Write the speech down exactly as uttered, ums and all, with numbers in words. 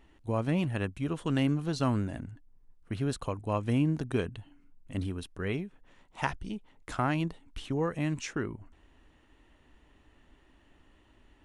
Gauvain had a beautiful name of his own then, for he was called Gauvain the Good, and he was brave, happy, kind, pure, and true.